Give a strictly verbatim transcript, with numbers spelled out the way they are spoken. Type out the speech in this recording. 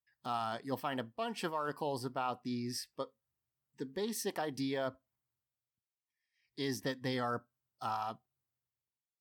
Uh, you'll find a bunch of articles about these, but the basic idea is that they are uh,